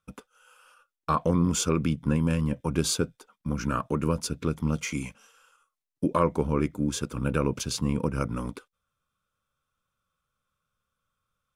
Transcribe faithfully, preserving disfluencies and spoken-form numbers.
A on musel být nejméně o deset, možná o dvacet let mladší. U alkoholiků se to nedalo přesněji odhadnout.